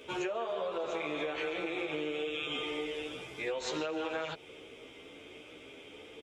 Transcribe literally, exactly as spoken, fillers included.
جعل في جحيم يصلونها